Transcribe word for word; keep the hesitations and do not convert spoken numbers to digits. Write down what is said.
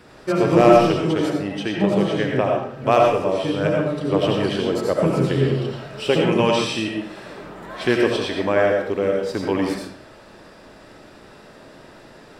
To zawsze uczestniczy i to są święta bardzo ważne dla żołnierzy Wojska Polskiego. W szczególności święto trzeciego maja, które symbolizuje